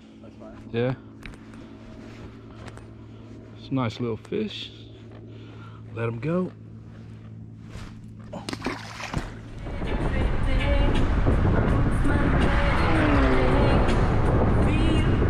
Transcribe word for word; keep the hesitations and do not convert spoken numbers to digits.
That's fine. Yeah. It's a nice little fish. Let him go.